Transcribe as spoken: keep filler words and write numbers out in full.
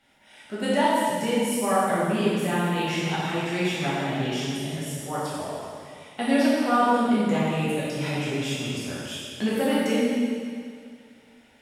But the deaths did spark a re-examination of hydration recommendations in the sports world. And there's a problem in decades of dehydration research, and it's that it didn't